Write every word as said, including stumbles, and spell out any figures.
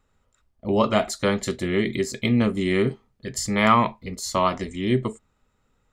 And what that's going to do is in the view, it's now inside the view.